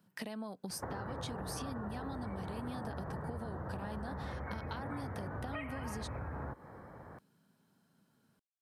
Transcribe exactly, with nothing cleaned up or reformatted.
Кремъл остава, че Русия няма намерение да атакува Украйна, а армията е там в защита.